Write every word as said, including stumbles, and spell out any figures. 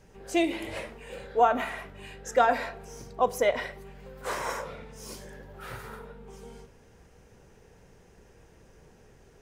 two, one. Let's go. Opposite.